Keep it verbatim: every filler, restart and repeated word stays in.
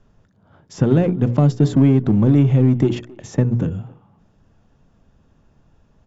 Select the fastest way to Malay Heritage Centre.